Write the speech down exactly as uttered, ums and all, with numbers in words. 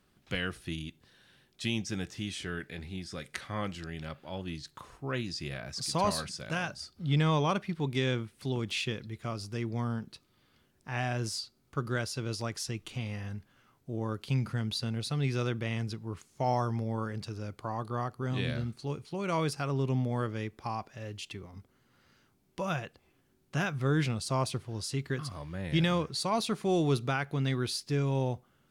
bare feet, jeans and a t-shirt, and he's like conjuring up all these crazy ass guitar sounds. That, you know, a lot of people give Floyd shit because they weren't as progressive as like say Can or King Crimson or some of these other bands that were far more into the prog rock realm yeah. than Floyd. Floyd always had a little more of a pop edge to him. But that version of Saucerful of Secrets, oh man, you know, Saucerful was back when they were still